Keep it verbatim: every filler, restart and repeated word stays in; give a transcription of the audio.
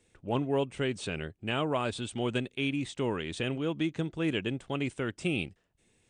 One World Trade Center now rises more than eighty stories and will be completed in twenty thirteen.